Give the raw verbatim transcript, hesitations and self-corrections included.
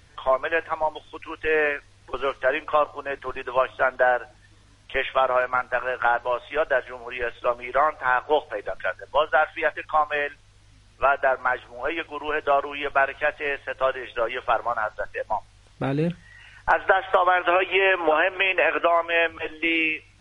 کامل تمام خطوط بزرگترین کارخونه تولید واکسن در کشورهای منطقه غرب آسیا در جمهوری اسلامی ایران تحقق پیدا کرده با ظرفیت کامل و در مجموعه گروه دارویی برکت ستاد اجرایی فرمان حضرت امام. بله. از دستاوردهای مهم این اقدام ملی